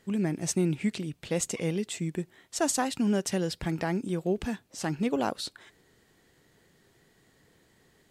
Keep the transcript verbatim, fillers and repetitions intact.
Julemand er sådan en hyggelig plads til alle type, så er sekstenhundredetallets pendant i Europa Sankt Nikolaus.